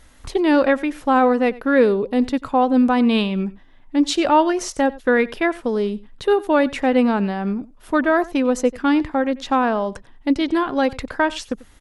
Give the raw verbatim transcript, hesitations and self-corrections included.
to know every flower that grew and to call them by name, and she always stepped very carefully to avoid treading on them, for Dorothy was a kind-hearted child and did not like to crush the